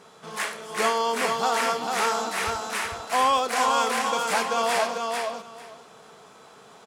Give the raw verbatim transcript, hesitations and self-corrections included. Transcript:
یا محمد عالم به فدا